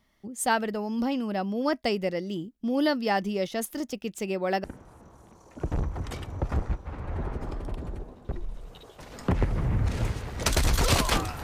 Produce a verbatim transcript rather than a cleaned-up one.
ಸಾವಿರದ ಒಂಬೈನೂರ ಮೂವತ್ತೈದರಲ್ಲಿ ಮೂಲವ್ಯಾಧಿಯ ಶಸ್ತ್ರಚಿಕಿತ್ಸೆಗೆ ಒಳಗ